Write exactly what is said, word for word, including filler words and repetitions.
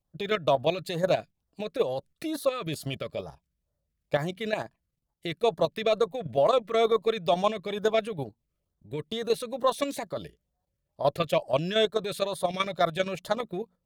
ଟିର ଡବଲ ଚେହେରା ମୋତେ ଅତିଶୟ ବିସ୍ମିତ କଲା, କାହିଁକି ନା ଏକ ପ୍ରତିବାଦକୁ ବଳ ପ୍ରୟୋଗ କରି ଦମନ କରିଦେବା ଯୋଗୁଁ ଗୋଟିଏ ଦେଶକୁ ପ୍ରଶଂସା କଲେ, ଅଥଚ ଅନ୍ୟ ଏକ ଦେଶର ସମାନ କାର୍ଯ୍ୟାନୁଷ୍ଠାନକୁ